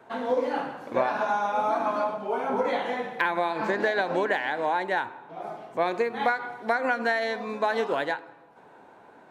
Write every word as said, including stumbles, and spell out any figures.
Vâng. À vâng, thế đây là bố đẻ của anh chưa? Vâng, thế bác bác năm nay bao nhiêu tuổi ạ?